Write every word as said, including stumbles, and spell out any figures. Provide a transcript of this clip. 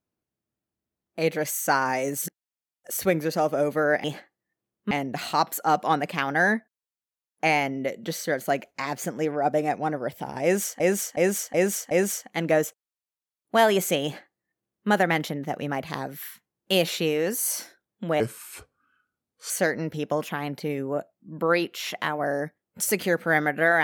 Aedra sighs, swings herself over, and hops up on the counter and just starts, like, absently rubbing at one of her thighs, is, is, is, is, and goes, well, you see, Mother mentioned that we might have issues with certain people trying to breach our secure perimeter